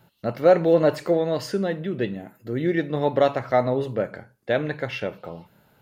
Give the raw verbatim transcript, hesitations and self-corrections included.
На Твер було нацьковано сина Дюденя, двоюрідного брата хана Узбека, темника Шевкала.